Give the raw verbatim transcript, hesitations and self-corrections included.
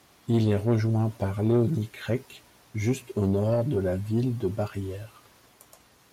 Il est rejoint par l'Eoni Creek juste au nord de la ville de Barriere.